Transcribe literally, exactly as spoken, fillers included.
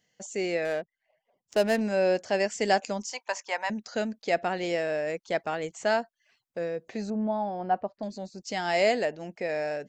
C'est, euh, ça a même euh, traversé l'Atlantique parce qu'il y a même Trump qui a parlé, euh, qui a parlé de ça, euh, plus ou moins en apportant son soutien à elle. Donc, euh,